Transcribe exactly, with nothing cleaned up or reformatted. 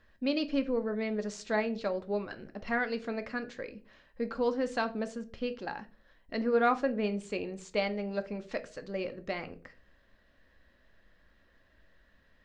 Many people remembered a strange old woman, apparently from the country, who called herself Missus Pegler, and who had often been seen standing looking fixedly at the bank.